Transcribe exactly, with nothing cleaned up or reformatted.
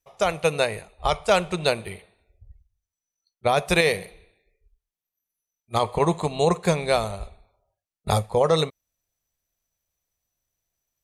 అత్త అంటుంది అత్త అంటుందండి, రాత్రే నా కొడుకు మూర్ఖంగా నా కోడలు